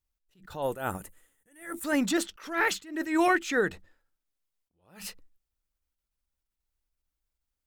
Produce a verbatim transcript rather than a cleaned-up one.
He called out, "An airplane just crashed into the orchard!" "What?"